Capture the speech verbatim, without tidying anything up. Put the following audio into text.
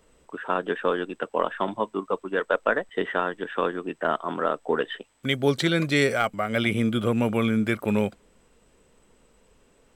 সাহায্য সহযোগিতা করা সম্ভব দুর্গাপূজার ব্যাপারে, সেই সাহায্য সহযোগিতা আমরা করেছি। আপনি বলছিলেন যে বাঙালি হিন্দু ধর্মাবলম্বীদের কোনো